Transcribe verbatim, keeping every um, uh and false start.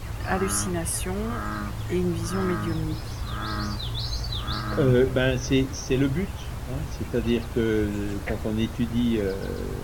hallucination et une vision médiumnique? Euh, ben, c'est c'est le but, hein. C'est-à-dire que quand on étudie, heu